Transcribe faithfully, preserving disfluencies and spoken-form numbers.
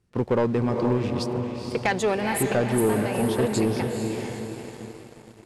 procurar o dermatologista. Ficar de olho na Ficar de olho, também, com certeza.